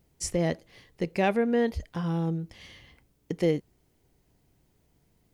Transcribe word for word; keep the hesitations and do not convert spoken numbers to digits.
is that the government, um, the